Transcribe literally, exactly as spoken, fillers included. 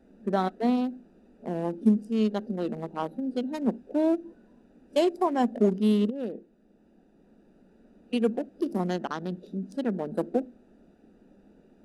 그다음에 어 김치 같은 거 이런 거 다 손질해 놓고 제일 처음에 고기를 고기를 볶기 전에 나는 김치를 먼저 볶